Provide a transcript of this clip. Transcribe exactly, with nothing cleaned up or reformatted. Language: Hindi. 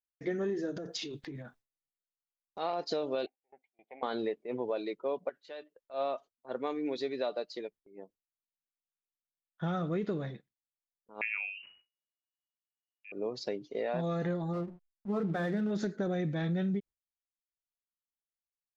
सेकंड वाली ज्यादा अच्छी होती है। हाँ चलो वेल, ठीक है मान लेते हैं वो वाली को, बट शायद अ, हरमा भी मुझे भी ज्यादा अच्छी लगती है। हाँ वही तो भाई। हाँ चलो सही है यार। और और और बैगन हो सकता है भाई, बैंगन भी।